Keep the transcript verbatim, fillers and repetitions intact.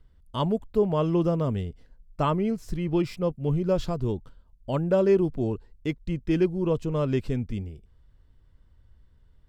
আমুক্তমাল্যদা নামে, তামিল শ্রীবৈষ্ণব মহিলা সাধক অন্ডালের উপর একটি তেলুগু রচনা লেখেন তিনি।